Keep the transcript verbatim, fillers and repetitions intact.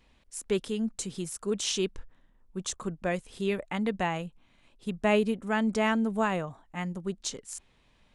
Speaking to his good ship, which could both hear and obey, he bade it run down the whale and the witches.